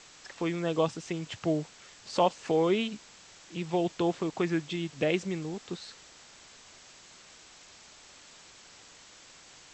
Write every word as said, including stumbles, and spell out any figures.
Foi um negócio assim, tipo, só foi e voltou, foi coisa de dez minutos.